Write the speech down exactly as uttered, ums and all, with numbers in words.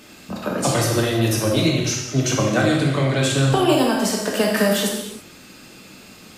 Odpowiedź. A Państwo do niej nie dzwonili, nie, przy, nie przypominali o tym kongresie? Wspominam, a to jest tak jak wszyscy.